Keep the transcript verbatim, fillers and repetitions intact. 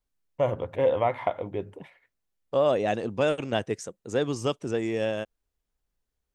فاهمك، آه، معاك حق بجد. اه يعني البايرن هتكسب زي بالظبط زي